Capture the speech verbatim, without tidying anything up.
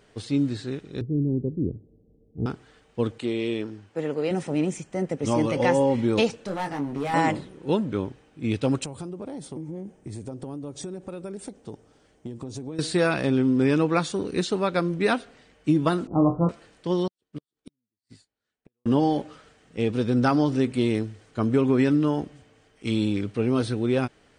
Los índices es una utopía, ¿no? Porque... Pero el gobierno fue bien insistente, presidente no, Kast, esto va a cambiar. Obvio, obvio, y estamos trabajando para eso, uh-huh. y se están tomando acciones para tal efecto. Y en consecuencia, en el mediano plazo, eso va a cambiar y van a bajar todos los índices. No eh, pretendamos de que cambió el gobierno y el problema de seguridad